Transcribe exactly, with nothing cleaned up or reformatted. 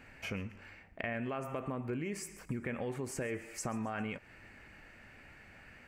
And last but not the least, you can also save some money.